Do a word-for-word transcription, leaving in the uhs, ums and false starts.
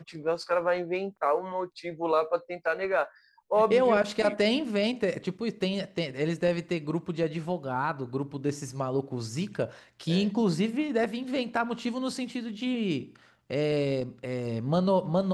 tiver, os caras vão inventar um motivo lá para tentar negar. Óbvio eu acho que... que até inventa, tipo, tem, tem, eles devem ter grupo de advogado, grupo desses malucos zica, que é. inclusive deve inventar motivo no sentido de é, é, mano, mano,